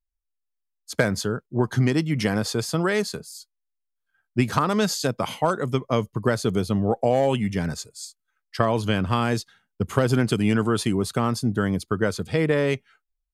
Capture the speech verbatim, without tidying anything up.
Spencer, were committed eugenicists and racists. The economists at the heart of, the, of progressivism were all eugenicists. Charles Van Hise, the president of the University of Wisconsin during its progressive heyday,